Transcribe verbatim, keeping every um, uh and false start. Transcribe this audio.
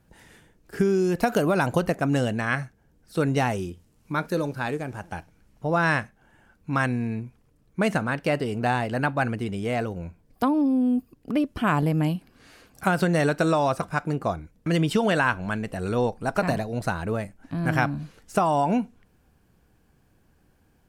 คือถ้าเกิดว่าหลังคลอดแต่กำเนิดนะส่วนใหญ่มักจะลงท้ายด้วยการผ่าตัดเพราะว่ามันไม่สามารถแก้ตัวเองได้และนับวันมันจะแย่ลงต้องรีบผ่าเลยไหมอ่าส่วนใหญ่เราจะรอสักพักนึงก่อนมันจะมีช่วงเวลาของมันในแต่ละโรคแล้วก็แต่ละองศาด้วยนะครับสอง